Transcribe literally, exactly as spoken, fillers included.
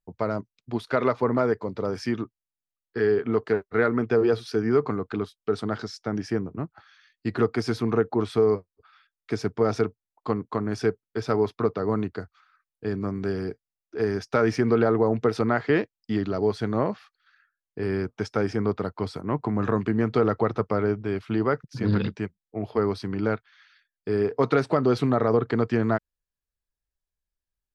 o para buscar la forma de contradecir eh, lo que realmente había sucedido con lo que los personajes están diciendo, ¿no? Y creo que ese es un recurso que se puede hacer con, con ese, esa voz protagónica, en donde eh, está diciéndole algo a un personaje y la voz en off eh, te está diciendo otra cosa, ¿no? Como el rompimiento de la cuarta pared de Fleabag, siento uh-huh. que tiene un juego similar. Eh, otra es cuando es un narrador que no tiene nada